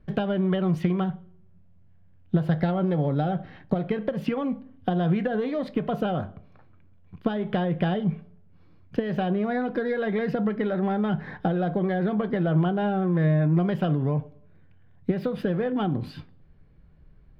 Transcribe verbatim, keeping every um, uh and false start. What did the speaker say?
estaba en mero encima. La sacaban de volada. Cualquier presión a la vida de ellos, ¿qué pasaba? Cae, cae, cae. Se desanima. Yo no quería ir a la iglesia porque la hermana, a la congregación porque la hermana me, no me saludó. Y eso se ve, hermanos.